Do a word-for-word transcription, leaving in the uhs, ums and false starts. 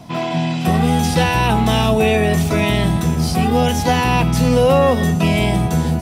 Come inside, my weary friend, see what it's like to love again.